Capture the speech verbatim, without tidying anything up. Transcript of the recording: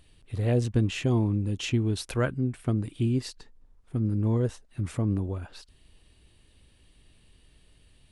It has been shown that she was threatened from the east, from the north, and from the west.